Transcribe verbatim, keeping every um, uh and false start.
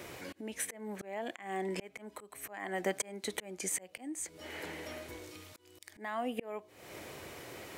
Mix them well and let them cook for another ten to twenty seconds. Now your